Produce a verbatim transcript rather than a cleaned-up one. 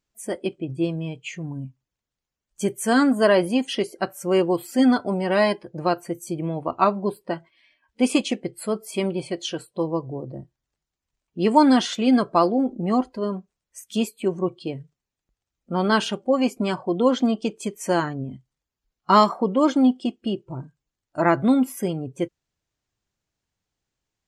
эпидемия чумы. Тициан, заразившись от своего сына, умирает двадцать седьмого августа тысяча пятьсот семьдесят шестого года. Его нашли на полу мертвым с кистью в руке. Но наша повесть не о художнике Тициане, а о художнике Пиппа, родном сыне Тициана.